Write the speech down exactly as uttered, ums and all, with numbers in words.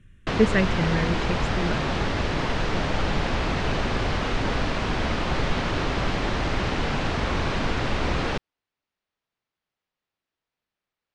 This itinerary takes the left.